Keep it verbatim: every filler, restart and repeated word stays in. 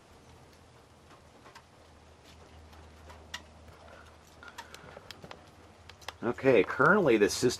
Okay, currently the system